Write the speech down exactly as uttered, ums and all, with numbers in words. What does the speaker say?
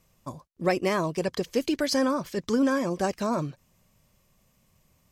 Right now, get up to fifty percent off at Blue Nile dot com.